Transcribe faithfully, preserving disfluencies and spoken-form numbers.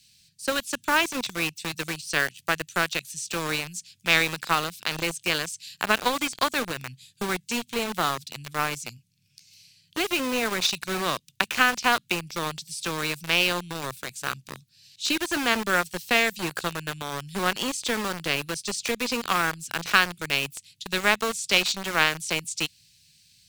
So it's surprising to read through the research by the project's historians, Mary McAuliffe and Liz Gillis, about all these other women who were deeply involved in the Rising. Living near where she grew up, I can't help being drawn to the story of May O'Moore, for example. She was a member of the Fairview Cumann na mBan who on Easter Monday was distributing arms and hand grenades to the rebels stationed around Saint Stephen's.